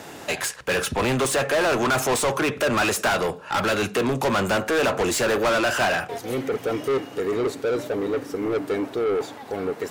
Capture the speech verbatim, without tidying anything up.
pero exponiéndose a caer alguna fosa o cripta en mal estado. Habla del tema un comandante de la policía de Guadalajara. Es muy importante pedirle a los padres de familia que estén muy atentos con lo que